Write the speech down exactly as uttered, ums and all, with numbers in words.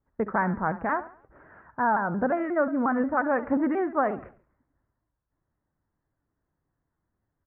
the crime podcast. Um, but I didn't know if you wanted to talk about it, because it is like,